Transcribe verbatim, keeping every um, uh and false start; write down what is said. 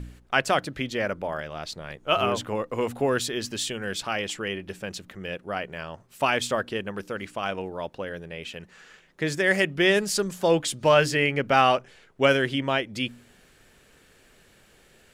I talked to P J Adebawore last night, who, is, who, of course, is the Sooners' highest-rated defensive commit right now. Five-star kid, number thirty-five overall player in the nation. Because there had been some folks buzzing about whether he might de-